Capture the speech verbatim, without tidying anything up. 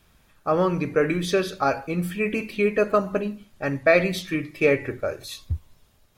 Among the producers are Infinity Theatre Company and Perry Street Theatricals.